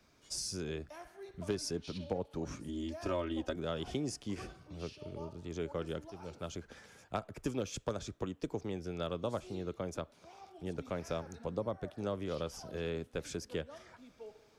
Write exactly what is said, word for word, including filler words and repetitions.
z wysyp botów i trolli i tak dalej chińskich, jeżeli chodzi o aktywność naszych, aktywność naszych polityków międzynarodowa się nie do końca, nie do końca podoba Pekinowi oraz te wszystkie